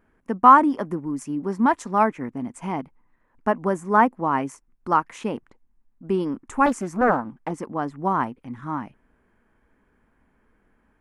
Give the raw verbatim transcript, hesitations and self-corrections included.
The body of the Woozy was much larger than its head, but was likewise block-shaped, being twice as long as it was wide and high.